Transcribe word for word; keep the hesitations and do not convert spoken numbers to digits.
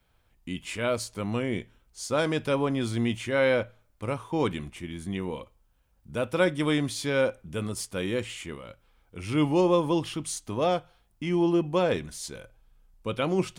И часто мы, сами того не замечая, проходим через него, дотрагиваемся до настоящего, живого волшебства и улыбаемся, потому что